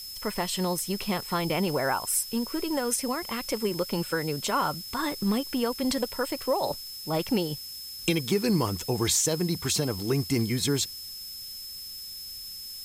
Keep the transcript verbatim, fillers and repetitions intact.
Professionals you can't find anywhere else, including those who aren't actively looking for a new job, but might be open to the perfect role, like me. In a given month, over seventy percent of LinkedIn users